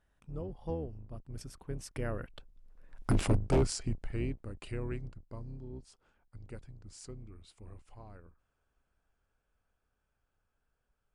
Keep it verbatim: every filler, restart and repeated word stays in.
No home but Missus Quinn's garret, and for this he paid by carrying the bundles and getting the cinders for her fire.